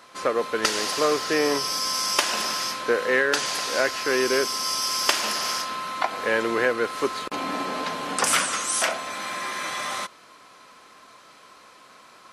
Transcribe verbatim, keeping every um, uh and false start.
Start opening and closing the air actuated, and we have a foot.